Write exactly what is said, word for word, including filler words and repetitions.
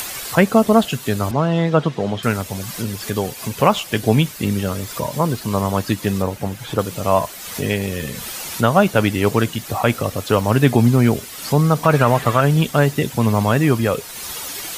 ハイカートラッシュっていう名前がちょっと面白いなと思うんですけど、トラッシュってゴミって意味じゃないですか。なんでそんな名前ついてるんだろうと思って調べたら、えー、長い旅で汚れ切ったハイカーたちはまるでゴミのよう。そんな彼らは互いにあえてこの名前で呼び合う。